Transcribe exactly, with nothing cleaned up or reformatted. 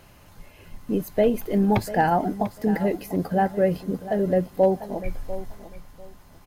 He is based in Moscow and often coaches in collaboration with Oleg Volkov.